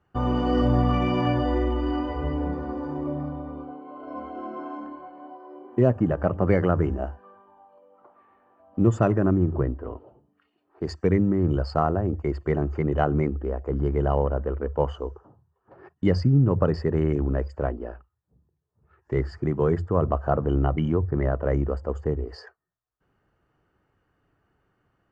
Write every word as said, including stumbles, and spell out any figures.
He aquí la carta de Aglavena. No salgan a mi encuentro. Espérenme en la sala en que esperan generalmente a que llegue la hora del reposo, y así no pareceré una extraña. Te escribo esto al bajar del navío que me ha traído hasta ustedes.